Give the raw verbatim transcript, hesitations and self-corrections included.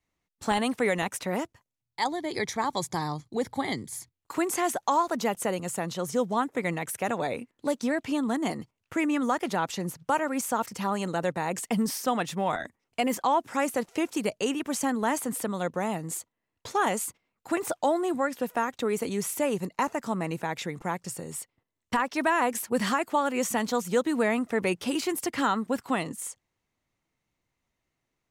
Planning for your next trip? Elevate your travel style with Quince. Quince has all the jet-setting essentials you'll want for your next getaway, like European linen, premium luggage options, buttery soft Italian leather bags, and so much more. And is all priced at fifty to eighty percent less than similar brands. Plus, Quince only works with factories that use safe and ethical manufacturing practices. Pack your bags with high-quality essentials you'll be wearing for vacations to come with Quince.